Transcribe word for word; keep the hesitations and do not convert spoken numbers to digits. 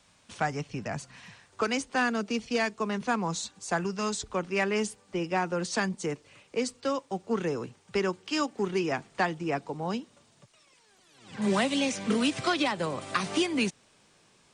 fallecidas. Con esta noticia comenzamos. Saludos cordiales de Gádor Sánchez. Esto ocurre hoy. ¿Pero qué ocurría tal día como hoy? Muebles Ruiz Collado, haciendo